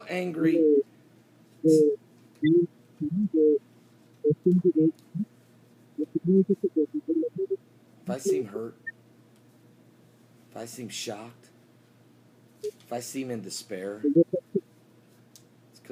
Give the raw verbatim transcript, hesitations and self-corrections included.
angry. If I seem hurt, if I seem shocked, if I seem in despair,